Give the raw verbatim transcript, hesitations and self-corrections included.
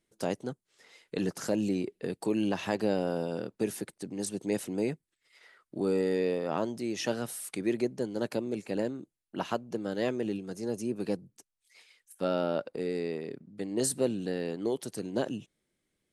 بتاعتنا اللي تخلي كل حاجة بيرفكت بنسبة مية في المية. وعندي شغف كبير جدا ان انا اكمل كلام لحد ما نعمل المدينة دي بجد. فبالنسبة لنقطة النقل،